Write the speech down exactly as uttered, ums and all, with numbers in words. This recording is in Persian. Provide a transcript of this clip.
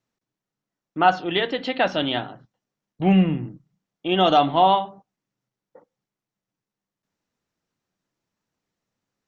مسئولیت چه کسانی است؟ بوم. این آدم‌ها